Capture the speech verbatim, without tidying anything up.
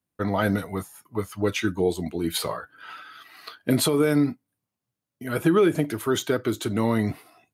in alignment with, with what your goals and beliefs are. And so then, you know, I really think the first step is to knowing